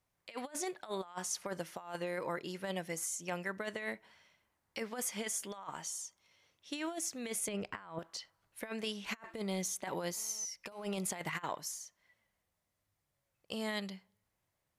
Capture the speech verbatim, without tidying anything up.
It wasn't a loss for the father or even of his younger brother. It was his loss. He was missing out from the happiness that was going inside the house. And